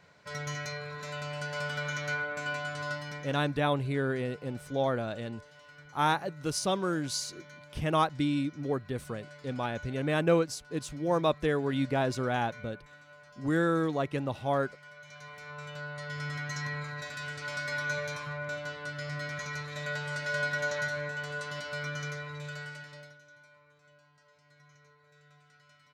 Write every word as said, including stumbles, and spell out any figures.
And I'm down here in, in Florida, and I, the summers cannot be more different, in my opinion. I mean, I know it's it's warm up there where you guys are at, but we're like in the heart.